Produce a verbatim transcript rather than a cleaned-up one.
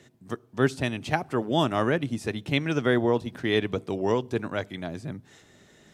v- verse ten, in chapter one, already he said, he came into the very world he created, but the world didn't recognize him.